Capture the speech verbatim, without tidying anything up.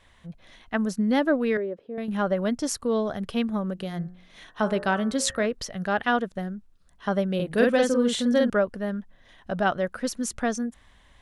and was never weary of hearing how they went to school and came home again, how they got into scrapes and got out of them, how they made good resolutions and broke them, about their Christmas presents,